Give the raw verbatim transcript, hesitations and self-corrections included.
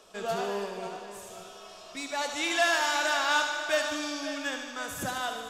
بی بدیل عرب بدون مثل